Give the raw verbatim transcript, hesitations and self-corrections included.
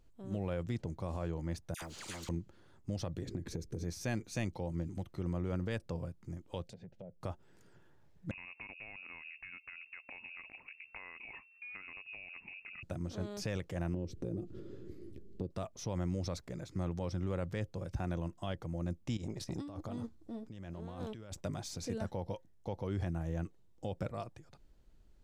Mm. Mulla ei ole vitunkaan hajua mistään musabisneksestä, siis sen, sen koommin, mutta kyllä mä lyön vetoa, että niin oot sä sit vaikka tämmöisen mm. selkeänä nosteena tota, Suomen musaskenessä. Mä voisin lyödä vetoa, että hänellä on aikamoinen tiimi siinä mm, takana mm, mm, nimenomaan mm, työstämässä sitä koko, koko yhden äijän operaatiota.